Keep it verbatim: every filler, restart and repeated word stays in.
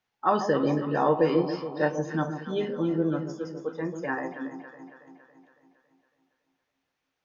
Außerdem glaube ich, dass es noch viel ungenutztes Potenzial gibt.